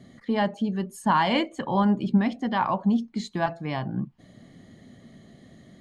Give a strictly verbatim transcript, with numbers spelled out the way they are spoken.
kreative Zeit und ich möchte da auch nicht gestört werden.